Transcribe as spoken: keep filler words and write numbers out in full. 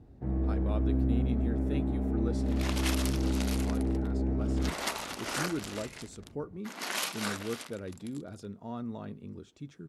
Hi, Bob the Canadian here. Thank you for listening to this podcast lesson. If you would like to support me in the work that I do as an online English teacher,